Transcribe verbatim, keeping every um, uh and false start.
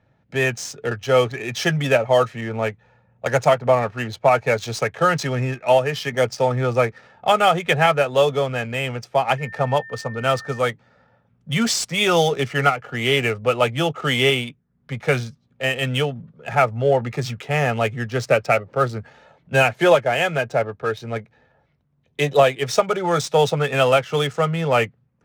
bits or jokes. It shouldn't be that hard for you. And like, like I talked about on a previous podcast, just like Currency, when he all his shit got stolen, he was like, oh no, he can have that logo and that name. It's fine. I can come up with something else. Cause like you steal if you're not creative, but like you'll create because, and, and you'll have more because you can, like you're just that type of person. And I feel like I am that type of person. Like it, like if somebody were to steal something intellectually from me, like